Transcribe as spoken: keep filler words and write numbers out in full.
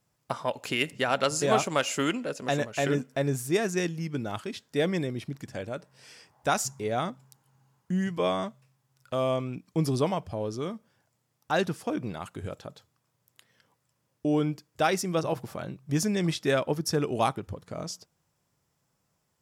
Aha, okay. Ja, das ist ja. immer schon mal schön. Das ist immer eine, schon mal schön. Eine, eine sehr, sehr liebe Nachricht, der mir nämlich mitgeteilt hat, dass er über ähm, unsere Sommerpause alte Folgen nachgehört hat. Und da ist ihm was aufgefallen. Wir sind nämlich der offizielle Orakel-Podcast.